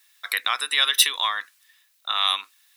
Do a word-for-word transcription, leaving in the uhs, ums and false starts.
Okay, not that the other two aren't. Um,